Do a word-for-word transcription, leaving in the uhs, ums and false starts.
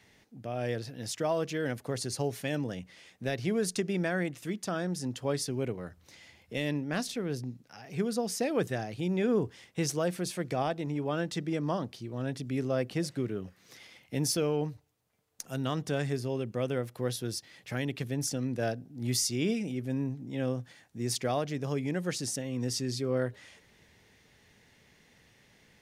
by an astrologer and, of course, his whole family, that he was to be married three times and twice a widower. And Master was, he was all set with that. He knew his life was for God, and he wanted to be a monk. He wanted to be like his guru. And so Ananta, his older brother, of course, was trying to convince him that, you see, even, you know, the astrology, the whole universe is saying this is your